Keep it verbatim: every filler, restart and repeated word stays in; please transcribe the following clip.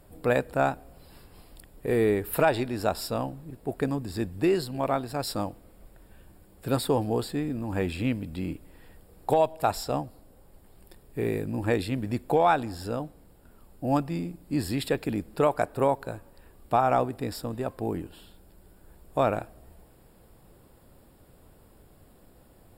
completa eh, fragilização e, por que não dizer, desmoralização. Transformou-se num regime de cooptação, eh, num regime de coalizão, onde existe aquele troca-troca para a obtenção de apoios. Ora,